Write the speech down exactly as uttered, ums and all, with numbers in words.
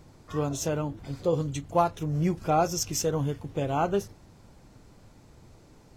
serão em torno de quatro mil casas que serão recuperadas.